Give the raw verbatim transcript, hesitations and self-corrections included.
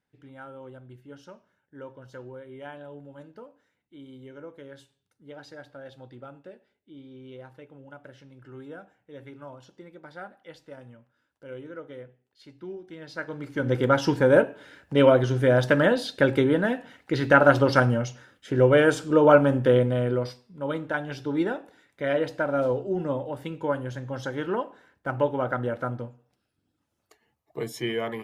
disciplinado y ambicioso, lo conseguirá en algún momento y yo creo que es llega a ser hasta desmotivante y hace como una presión incluida y decir, no, eso tiene que pasar este año. Pero yo creo que si tú tienes esa convicción de que va a suceder, da igual que suceda este mes, que el que viene, que si tardas dos años. Si lo ves globalmente en los noventa años de tu vida, que hayas tardado uno o cinco años en conseguirlo, tampoco va a cambiar tanto. Pues sí, Dani.